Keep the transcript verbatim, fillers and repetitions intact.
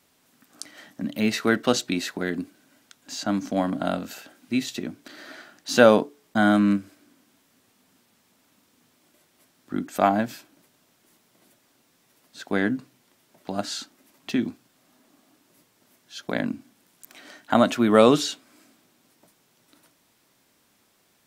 and a squared plus b squared, some form of these two. So um, root five squared plus two squared. How much we rose?